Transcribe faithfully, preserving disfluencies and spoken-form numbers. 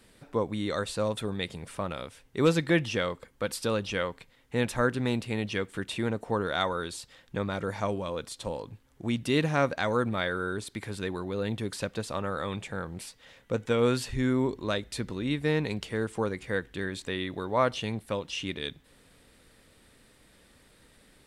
what we ourselves were making fun of. It was a good joke, but still a joke, and it's hard to maintain a joke for two and a quarter hours, no matter how well it's told. We did have our admirers because they were willing to accept us on our own terms, but those who liked to believe in and care for the characters they were watching felt cheated.